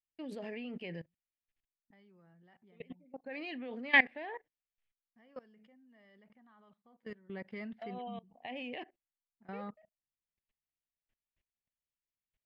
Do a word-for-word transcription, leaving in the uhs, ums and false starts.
وظاهرين كده. أيوه، لأ طب يعني انت فكريني بالاغنيه، عارفاها؟ أيوه اللي كان لا كان على الخاطر لا كان في اه الإيد. ايوه. اه